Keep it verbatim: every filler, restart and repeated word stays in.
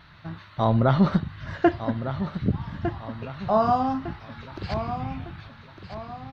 Tahun berapa? Tahun berapa? Tahun berapa? Oh. Oh. Oh.